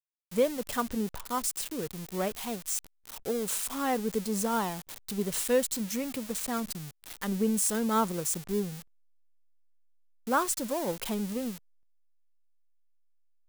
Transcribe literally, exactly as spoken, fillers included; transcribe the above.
Then the company passed through it in great haste, all fired with a desire to be the first to drink of the fountain and win so marvellous a boon. Last of all came Ring.